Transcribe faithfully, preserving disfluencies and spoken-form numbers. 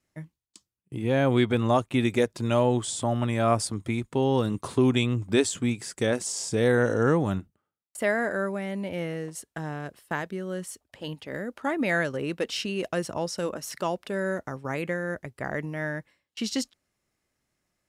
Yeah, we've been lucky to get to know so many awesome people, including this week's guest, Sarah Irwin. Sarah Irwin is a fabulous painter, primarily, but she is also a sculptor, a writer, a gardener. She's just